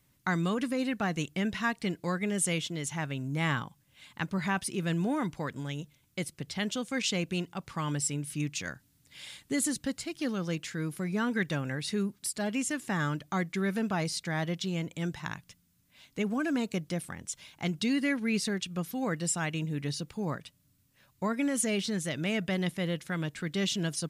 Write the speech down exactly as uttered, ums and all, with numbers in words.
are motivated by the impact an organization is having now, and perhaps even more importantly, its potential for shaping a promising future. This is particularly true for younger donors who, studies have found, are driven by strategy and impact. They want to make a difference and do their research before deciding who to support. Organizations that may have benefited from a tradition of support